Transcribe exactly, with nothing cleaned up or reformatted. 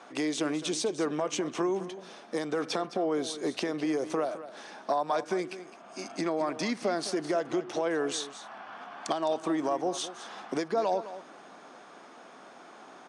Gazer, and he just said they're much improved, and their tempo is it can be a threat. Um, I think, you know, on defense, they've got good players on all three levels. They've got all